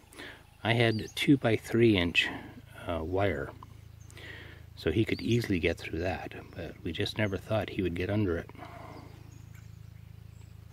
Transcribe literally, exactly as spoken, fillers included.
I had two by three inch uh, wire, so he could easily get through that, but we just never thought he would get under it.